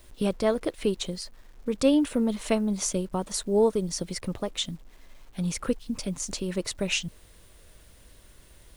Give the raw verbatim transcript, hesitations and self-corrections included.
He had delicate features, redeemed from effeminacy by the swarthiness of his complexion, and his quick intensity of expression.